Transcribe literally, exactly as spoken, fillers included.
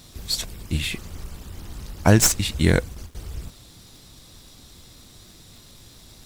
Ich, als ich ihr